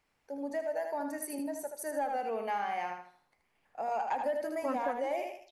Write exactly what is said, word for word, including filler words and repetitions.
तो मुझे पता है कौन से सीन में सबसे ज्यादा रोना आया। अ, अगर तुम्हें कौन सा याद है, वाला?